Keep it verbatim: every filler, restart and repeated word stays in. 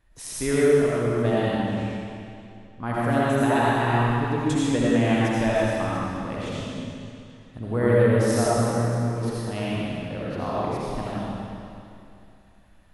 Spirit of revenge. My friends, that have hitherto been man's best contemplation, and where there is suffering,